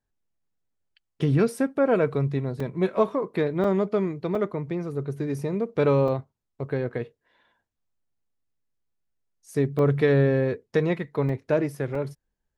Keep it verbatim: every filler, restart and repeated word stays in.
Que yo sepa era la continuación. Mira, ojo, que no, no tom- tómalo con pinzas lo que estoy diciendo, pero... Ok, ok. Sí, porque tenía que conectar y cerrar.